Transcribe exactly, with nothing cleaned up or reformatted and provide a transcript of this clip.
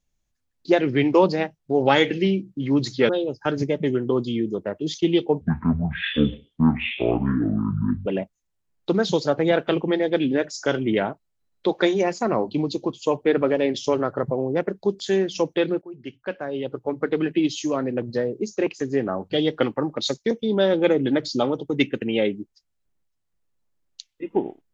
यार विंडोज है वो वाइडली यूज किया है, हर जगह पे विंडोज ही यूज होता है, तो इसके लिए कंपेटेबल है। तो मैं सोच रहा था यार कल को मैंने अगर लिनक्स कर लिया तो कहीं ऐसा ना हो कि मुझे कुछ सॉफ्टवेयर वगैरह इंस्टॉल ना कर पाऊं, या फिर कुछ सॉफ्टवेयर में कोई दिक्कत आए, या फिर कंपेटेबिलिटी इश्यू आने लग जाए, इस तरह की चीजें ना हो। क्या ये कंफर्म कर सकते हो कि मैं अगर लिनक्स लाऊंगा तो कोई दिक्कत नहीं आएगी? देखो